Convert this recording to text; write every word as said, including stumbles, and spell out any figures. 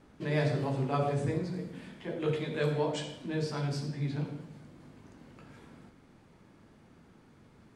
And he ate a lot of lovely things. He kept looking at their watch, no sign of Saint Peter.